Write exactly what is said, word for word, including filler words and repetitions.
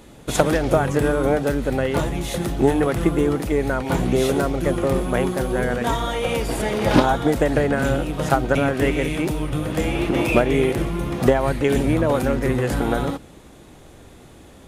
సభలు ఎంతో ఆశ్చర్యకరంగా జరుగుతున్నాయి. దీనిని బట్టి దేవుడికి నామ దేవుడి నామానికి ఎంతో భయంకరం జరగాలని మా ఆత్మీయ తండ్రి అయిన సంతరాజయ్య గారికి మరి దేవాదేవునికి నా వందనాలు తెలియజేస్తున్నాను.